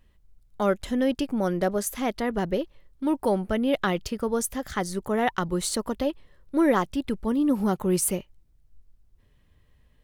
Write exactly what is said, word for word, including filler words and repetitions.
অৰ্থনৈতিক মন্দাৱস্থা এটাৰ বাবে মোৰ কোম্পানীৰ আৰ্থিক অৱস্থাক সাজু কৰাৰ আৱশ্যকতাই মোৰ ৰাতি টোপনি নোহোৱা কৰিছে।